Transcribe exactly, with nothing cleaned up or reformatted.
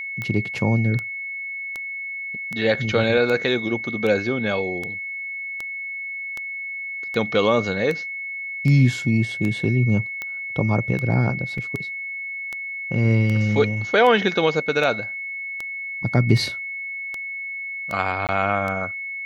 Directioner. Directioner é daquele grupo do Brasil, né? O... Que tem um Pelanza, não é esse? Isso, isso, isso, ele mesmo. Tomaram pedrada, essas coisas. Foi, É... foi aonde que ele tomou essa pedrada? A cabeça. Ah.